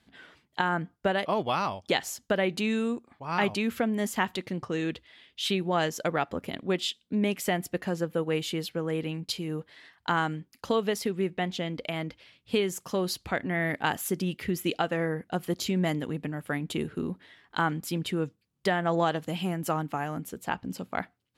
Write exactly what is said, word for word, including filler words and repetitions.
Um, but I, oh wow, yes, but I do, wow. I do from this have to conclude she was a replicant, which makes sense because of the way she is relating to um, Clovis, who we've mentioned, and his close partner uh, Sadiq, who's the other of the two men that we've been referring to, who um, seem to have done a lot of the hands-on violence that's happened so far.